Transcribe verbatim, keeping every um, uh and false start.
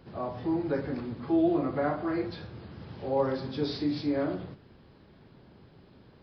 uh, plume that can cool and evaporate, or is it just C C N?